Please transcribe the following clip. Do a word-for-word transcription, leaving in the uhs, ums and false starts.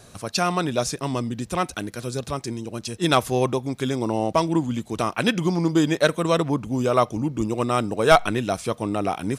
nafa caman de lase an ma midi trente ani quatorze heures trente ni ɲɔgɔn cɛ i n'a fɔ dɔgɔkun kelen kɔnɔ pankuru wuli ko tan ani dugu minnu bɛ yen ni air Côte d'Ivoire b'o dugu yala k'olu don ɲɔgɔn na nɔgɔya ani lafiya kɔnɔna la ani